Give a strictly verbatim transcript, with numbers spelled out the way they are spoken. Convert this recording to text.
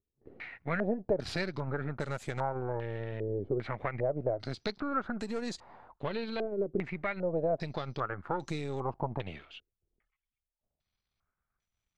Bueno, es el tercer Congreso Internacional eh, sobre San Juan de Ávila. Respecto de los anteriores, ¿cuál es la, la principal novedad en cuanto al enfoque o los contenidos?